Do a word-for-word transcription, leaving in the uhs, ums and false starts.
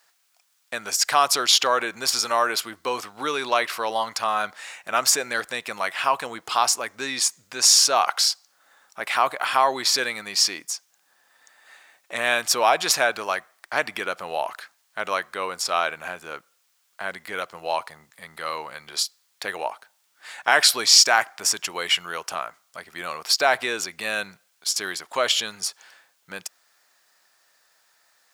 and this concert started, and this is an artist we've both really liked for a long time, and I'm sitting there thinking, like, how can we possibly, like, these, this sucks. Like, how how are we sitting in these seats? And so I just had to, like, I had to get up and walk. I had to, like, go inside, and I had to, I had to get up and walk and, and go and just take a walk. I actually stacked the situation real time. Like, if you don't know what the stack is, again, a series of questions meant